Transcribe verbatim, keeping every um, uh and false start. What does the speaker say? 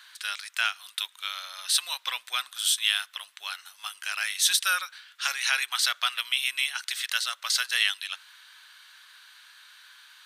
Suster Rita, untuk uh, semua perempuan, khususnya perempuan Manggarai. Suster, hari-hari masa pandemi ini aktivitas apa saja yang dilakukan?